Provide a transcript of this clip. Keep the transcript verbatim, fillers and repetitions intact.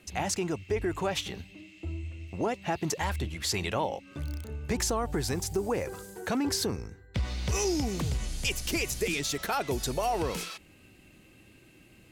asking a bigger question. What happens after you've seen it all? Pixar presents The Web, coming soon. Ooh, it's Kids Day in Chicago tomorrow.